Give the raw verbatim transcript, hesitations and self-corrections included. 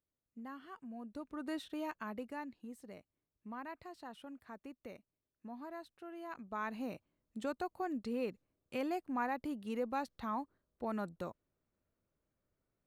ᱱᱟᱦᱟᱜ ᱢᱚᱫᱽᱫᱷᱚᱯᱨᱚᱫᱮᱥ ᱨᱮᱭᱟᱜ ᱟᱹᱰᱤᱜᱟᱱ ᱦᱤᱸᱥᱨᱮ ᱢᱟᱨᱟᱴᱷᱟ ᱥᱟᱥᱚᱱ ᱠᱷᱟᱹᱛᱤᱨᱛᱮ ᱢᱚᱦᱟᱨᱟᱥᱴᱨᱚ ᱨᱮᱭᱟᱜ ᱵᱟᱨᱦᱮ ᱡᱚᱛᱚᱠᱷᱚᱱ ᱰᱷᱮᱨ ᱮᱞᱮᱠ ᱢᱟᱨᱟᱴᱷᱤ ᱜᱤᱨᱟᱹᱵᱟᱥ ᱴᱷᱟᱣ ᱯᱚᱱᱚᱛ ᱫᱚ ᱾